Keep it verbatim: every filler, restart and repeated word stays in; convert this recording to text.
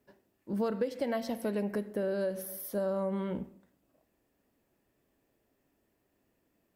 vorbește în așa fel încât să